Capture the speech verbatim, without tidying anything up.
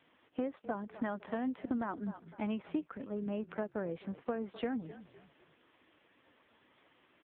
His thoughts now turned to the mountain, and he secretly made preparations for his journey.